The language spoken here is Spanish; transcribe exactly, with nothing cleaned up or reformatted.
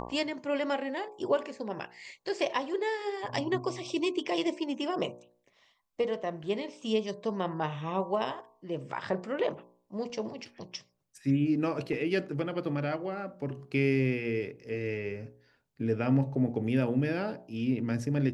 tienen problema renal igual que su mamá. Entonces, hay una, hay una cosa genética ahí definitivamente. Pero también el, si ellos toman más agua, les baja el problema. Mucho, mucho, mucho. Sí, no, es que ella es buena para tomar agua porque eh, le damos como comida húmeda y más encima le